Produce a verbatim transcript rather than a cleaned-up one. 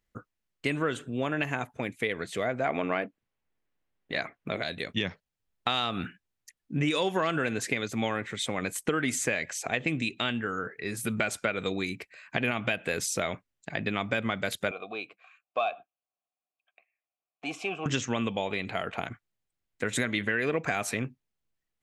Denver is one and a half point favorites. Do I have that one right? Yeah. Okay, I do. Yeah. Um, the over-under in this game is the more interesting one. It's thirty-six. I think the under is the best bet of the week. I did not bet this, so I did not bet my best bet of the week. But these teams will just run the ball the entire time. There's going to be very little passing.